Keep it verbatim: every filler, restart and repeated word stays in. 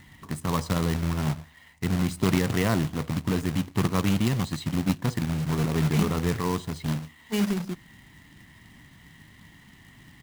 Está basada en una, en una historia real. La película es de Víctor Gaviria, no sé si lo ubicas, el mismo de La vendedora de rosas y... Sí, sí, sí.